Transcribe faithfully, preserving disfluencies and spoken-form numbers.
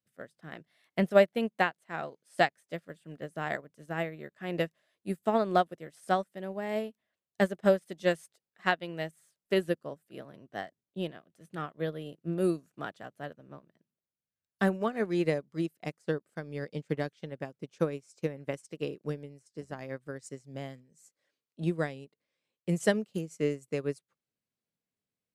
the first time. And so I think that's how sex differs from desire. With desire, you're kind of, you fall in love with yourself in a way, as opposed to just having this physical feeling that, you know, does not really move much outside of the moment. I want to read a brief excerpt from your introduction about the choice to investigate women's desire versus men's. You write, in some cases, there was